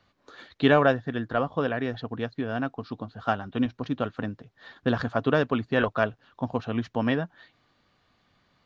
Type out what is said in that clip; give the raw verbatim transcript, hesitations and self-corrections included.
Quiero agradecer el trabajo del área de seguridad ciudadana con su concejal, Antonio Espósito, al frente, de la jefatura de policía local, con José Luis Pomeda,